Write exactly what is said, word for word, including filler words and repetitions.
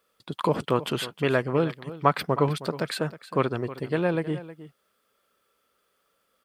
kohtuotsus, millega võlgnik maksma kohustatakse, korda mitte kellelegi